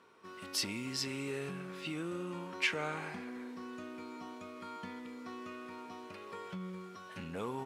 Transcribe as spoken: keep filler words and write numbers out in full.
It's easy if you try. And no